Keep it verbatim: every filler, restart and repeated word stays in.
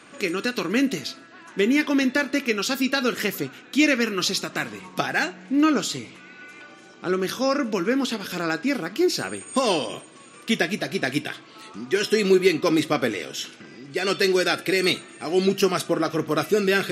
Que no te atormentes. Venía a comentarte que nos ha citado el jefe. Quiere vernos esta tarde. ¿Para? No lo sé. A lo mejor volvemos a bajar a la tierra, ¿quién sabe? ¡Oh! Quita, quita, quita, quita. Yo estoy muy bien con mis papeleos. Ya no tengo edad, créeme. Hago mucho más por la corporación de Ángel